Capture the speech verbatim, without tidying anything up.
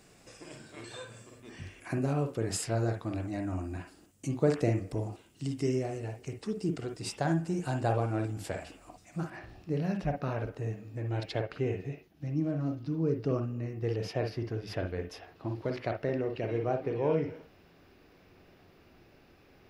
Andavo per strada con la mia nonna. In quel tempo l'idea era che tutti i protestanti andavano all'inferno, ma dall'altra parte del marciapiede venivano due donne dell'esercito di salvezza, con quel cappello che avevate voi.